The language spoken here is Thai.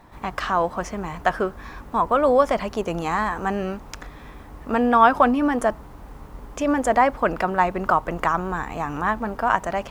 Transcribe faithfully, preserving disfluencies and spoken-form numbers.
แอคเคาท์เขาใช่ไหมแต่คือหมอก็รู้ว่าเศรษฐกิจอย่างเงี้ยมันมันน้อยคนที่มันจะที่มันจะได้ผลกำไรเป็นกอบเป็นกำอ่ะอย่างมากมันก็อาจจะได้